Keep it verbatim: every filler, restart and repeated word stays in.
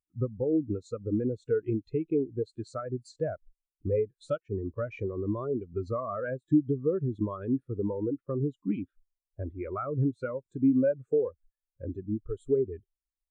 The boldness of the minister in taking this decided step made such an impression on the mind of the Tsar as to divert his mind for the moment from his grief, and he allowed himself to be led forth and to be persuaded.